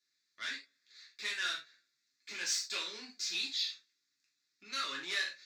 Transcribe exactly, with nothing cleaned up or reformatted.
Right? Can a, can a stone teach? No, and yet